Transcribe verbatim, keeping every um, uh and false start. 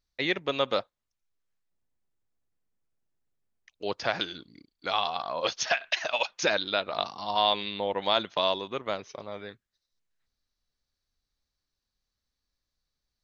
Hayır bana be. Otel. Ya otel. Oteller anormal pahalıdır ben sana diyeyim.